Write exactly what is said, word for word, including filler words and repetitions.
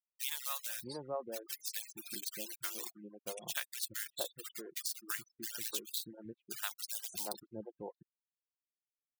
Nina Valdez. Nina Valdez. Check his roots. Check his roots. That was never thought.